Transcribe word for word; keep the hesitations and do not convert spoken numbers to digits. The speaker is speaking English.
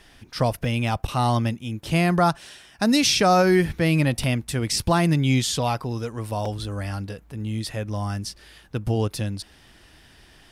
Trough being our parliament in Canberra, and this show being an attempt to explain the news cycle that revolves around it, the news headlines, the bulletins.